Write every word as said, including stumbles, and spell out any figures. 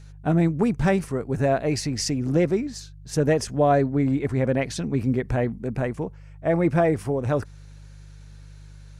I mean, we pay for it with our A C C levies, so that's why we, if we have an accident, we can get paid, paid for, and we pay for the health